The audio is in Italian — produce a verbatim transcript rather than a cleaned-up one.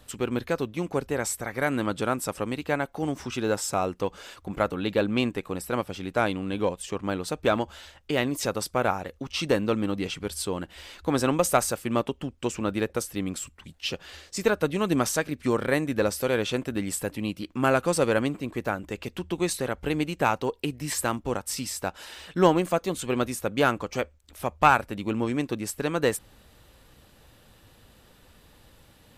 supermercato di un quartiere a stragrande maggioranza afroamericana con un fucile d'assalto, comprato legalmente e con estrema facilità in un negozio, ormai lo sappiamo, e ha iniziato a sparare, uccidendo almeno dieci persone. Come se non bastasse, ha filmato tutto su una diretta streaming su Twitch. Si tratta di uno dei massacri più orrendi della storia recente degli Stati Uniti, ma la cosa veramente inquietante è che tutto questo era premeditato e di stampo razzista. L'uomo infatti è un suprematista bianco, cioè fa parte di quel movimento di estrema destra